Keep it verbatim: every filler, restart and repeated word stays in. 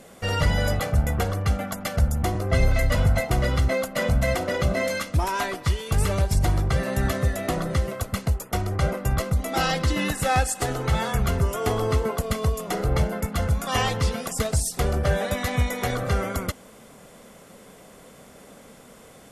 My Jesus today, my Jesus tomorrow, my Jesus forever.